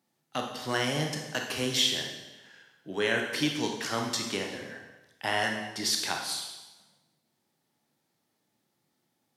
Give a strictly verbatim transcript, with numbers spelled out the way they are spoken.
A planned occasion where people come together and discuss.